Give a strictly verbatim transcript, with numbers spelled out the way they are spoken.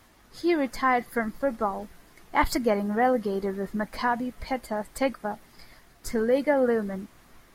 He retired from football after getting relegated with Maccabi Petah Tikva to Liga Leumit.